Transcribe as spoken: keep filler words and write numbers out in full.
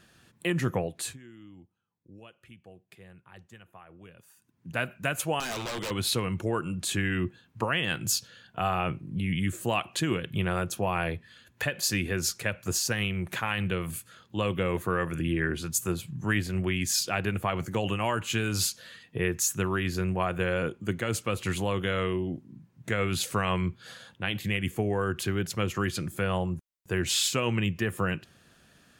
integral to what people can identify with. That that's why a logo is so important to brands. Uh, you you flock to it. You know, that's why Pepsi has kept the same kind of logo for over the years. It's the reason we identify with the golden arches. It's the reason why the the Ghostbusters logo goes from nineteen eighty-four to its most recent film. There's so many different